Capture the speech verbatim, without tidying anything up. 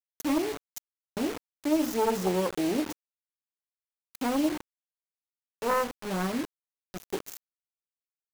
ten two zero zero eight, ten four one six.